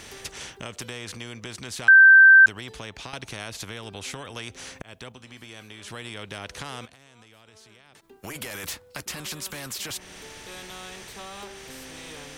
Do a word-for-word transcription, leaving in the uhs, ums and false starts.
of today's Noon Business Hour. The replay podcast available shortly at W B B M news radio dot com and the Odyssey app. We get it. Attention spans just...